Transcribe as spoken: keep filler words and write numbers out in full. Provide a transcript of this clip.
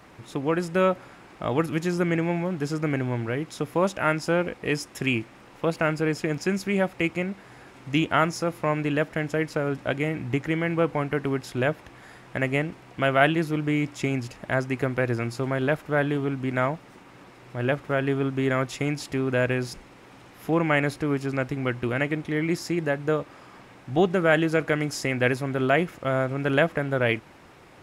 So what is the uh, what which is the minimum one? This is the minimum, right? So first answer is three. First answer is three, and since we have taken the answer from the left hand side, so I will again decrement by pointer to its left, and again my values will be changed as the comparison. So my left value will be now my left value will be now changed to, that is four minus two, which is nothing but two, and I can clearly see that the both the values are coming same, that is from the life uh, from the left and the right.